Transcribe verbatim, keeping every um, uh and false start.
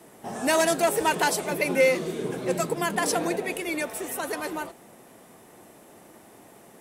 Não, eu não trouxe martaxa pra vender. Eu tô com martaxa muito pequenininha, eu preciso fazer mais martaxa.